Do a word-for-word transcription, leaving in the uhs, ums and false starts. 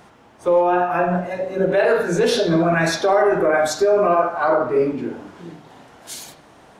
So I, I'm in a better position than when I started, but I'm still not out of danger.